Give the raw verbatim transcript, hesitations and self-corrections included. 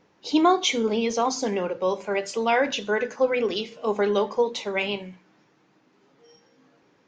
Himalchuli is also notable for its large vertical relief over local terrain.